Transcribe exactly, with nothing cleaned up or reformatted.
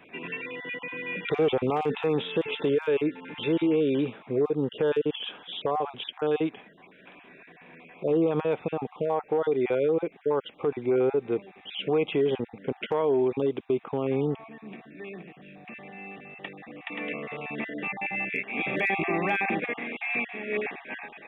Here's a nineteen sixty-eight G E wooden case, solid state, A M F M clock radio. It works pretty good. The switches and controls need to be cleaned.